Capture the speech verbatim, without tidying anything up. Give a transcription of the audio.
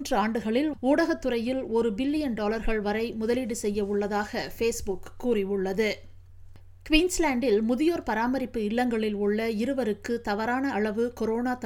மூன்று ஆண்டுகளில் ஊடகத்துறையில் ஒரு பில்லியன் டாலர்கள் வரை முதலீடு செய்ய உள்ளதாக ஃபேஸ்புக் கூறியுள்ளது. குயின்ஸ்லாண்டில் முதியோர் பராமரிப்பு இல்லங்களில் உள்ள இருவருக்கு தவறான அளவு கொரோனா